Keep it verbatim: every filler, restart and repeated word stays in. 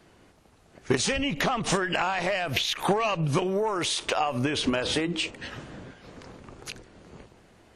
If it's any comfort, I have scrubbed the worst of this message.